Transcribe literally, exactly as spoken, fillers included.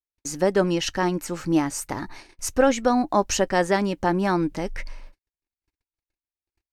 Zwe do mieszkańców miasta z prośbą o przekazanie pamiątek